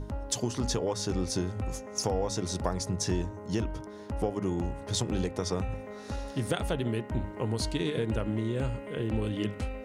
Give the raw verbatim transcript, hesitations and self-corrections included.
trussel til oversættelse for oversættelsesbranchen til hjælp. Hvor vil du personligt lægge dig så? I hvert fald i midten, og måske endda mere imod hjælp.